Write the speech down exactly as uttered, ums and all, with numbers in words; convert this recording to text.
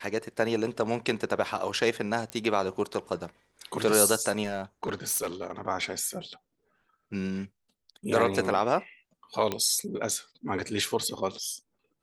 الحاجات التانية اللي انت ممكن تتابعها او شايف انها تيجي بعد كرة القدم؟ في كرة رياضات الس... تانية. كرة السلة، أنا بعشق السلة مم. جربت يعني. تلعبها؟ خالص للأسف ما جاتليش فرصة خالص.